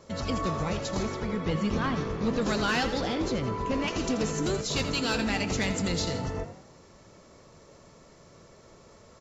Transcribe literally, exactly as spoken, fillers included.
is the right choice for your busy life. With a reliable engine connected to a smooth shifting automatic transmission.